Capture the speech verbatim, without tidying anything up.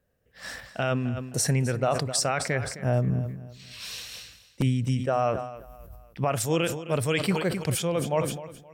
Um, dat zijn inderdaad ook zaken um, die, die, dat, waarvoor, waarvoor ik ook echt persoonlijk morgen